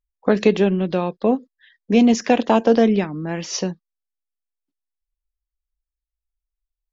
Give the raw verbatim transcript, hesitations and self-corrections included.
Qualche giorno dopo, viene scartato dagli Hammers.